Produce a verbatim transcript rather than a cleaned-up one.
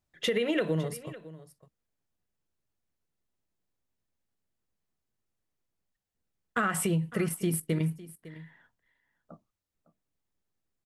Ceremi lo conosco. Ah sì, tristissimi.